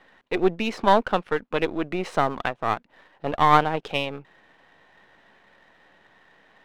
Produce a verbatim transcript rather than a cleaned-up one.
It would be small comfort, but it would be some, I thought, and on I came.